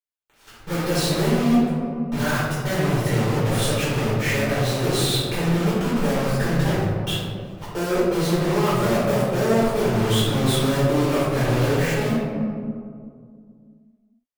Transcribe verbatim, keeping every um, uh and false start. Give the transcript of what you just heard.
But does mean that anything of such nature as this can be looked upon with contempt, or is it rather of all things most worthy of veneration?